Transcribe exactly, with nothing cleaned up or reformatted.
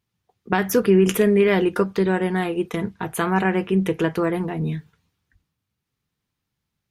Batzuk ibiltzen dira helikopteroarena egiten, atzamarrarekin teklatuaren gainean.